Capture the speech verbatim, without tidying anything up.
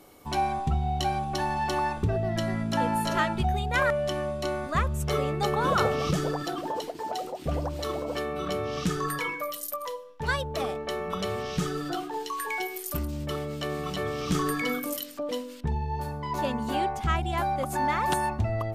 It's time to clean up. Let's clean the wall. Wipe it. Can you tidy up this mess?